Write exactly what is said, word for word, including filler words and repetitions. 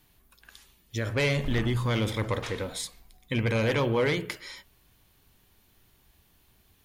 Gervais le dijo a los reporteros: "El verdadero Warwick